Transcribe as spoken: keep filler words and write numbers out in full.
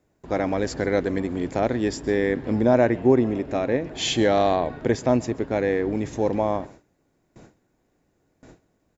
care am ales cariera de medic militar este îmbinarea rigorii militare și a prestanței pe care uniforma